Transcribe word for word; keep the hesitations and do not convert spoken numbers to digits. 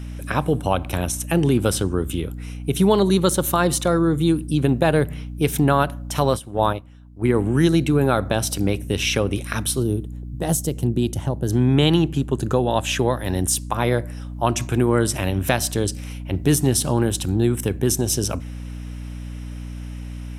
Apple Podcasts and leave us a review. If you want to leave us a five-star review, even better. If not, tell us why. We are really doing our best to make this show the absolute best it can be to help as many people to go offshore and inspire entrepreneurs and investors and business owners to move their businesses